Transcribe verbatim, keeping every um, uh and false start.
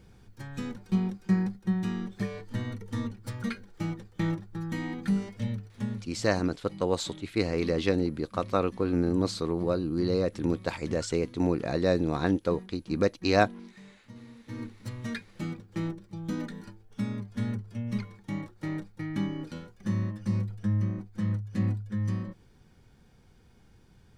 التي ساهمت في التوسط فيها إلى جانب قطر كل من مصر والولايات المتحدة سيتم الإعلان عن توقيت بدئها